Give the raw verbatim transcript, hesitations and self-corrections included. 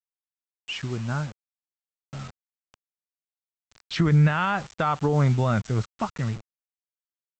She would not. She would not stop rolling blunts. It was fucking